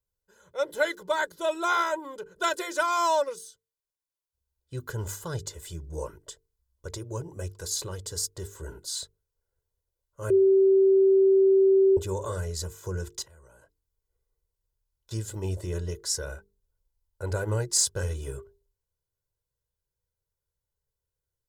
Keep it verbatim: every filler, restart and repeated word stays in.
and take back the land that is ours. You can fight if you want, but it won't make the slightest difference. I and your eyes are full of terror. Give me the elixir, and I might spare you.